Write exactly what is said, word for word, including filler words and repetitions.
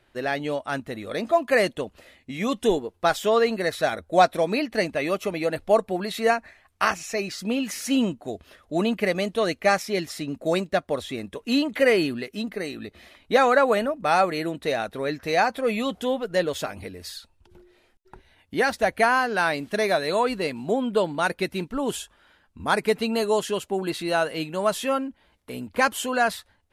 del año anterior. En concreto, YouTube pasó de ingresar cuatro mil treinta y ocho millones por publicidad a seis mil cinco, un incremento de casi el cincuenta por ciento. Increíble, increíble. Y ahora, bueno, va a abrir un teatro, el Teatro YouTube de Los Ángeles. Y hasta acá la entrega de hoy de Mundo Marketing Plus. Marketing, negocios, publicidad e innovación en cápsulas